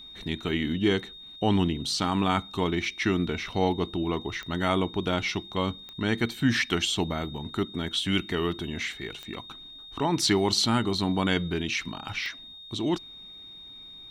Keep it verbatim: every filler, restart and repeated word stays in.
technikai ügyek, anonim számlákkal és csöndes hallgatólagos megállapodásokkal, melyeket füstös szobákban kötnek szürke öltönyös férfiak. Franciaország azonban ebben is más. Az ország